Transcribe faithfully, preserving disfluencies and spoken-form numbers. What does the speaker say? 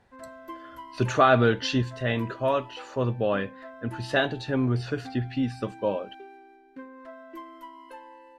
The tribal chieftain called for the boy and presented him with fifty pieces of gold.